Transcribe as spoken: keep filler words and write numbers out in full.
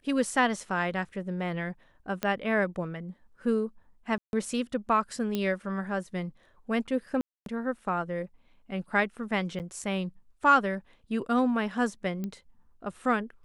He was satisfied after the manner of that Arab woman, who, having received a box on the ear from her husband, went to complain to her father, and cried for vengeance, saying, "Father, you owe my husband affront